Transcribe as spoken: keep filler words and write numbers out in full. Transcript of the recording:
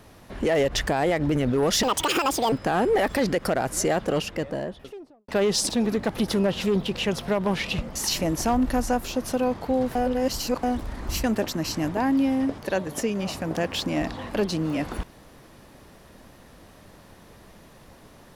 Jajeczka, jakby nie było, szyneczka na święta, jakaś dekoracja troszkę też. Jest do kaplicy na święci ksiądz proboszcz. Święconka zawsze co roku, ale świąteczne śniadanie, tradycyjnie, świątecznie, rodzinnie.